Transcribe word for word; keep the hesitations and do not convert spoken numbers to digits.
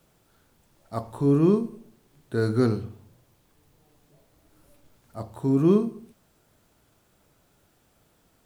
Akuru teugel. Akuru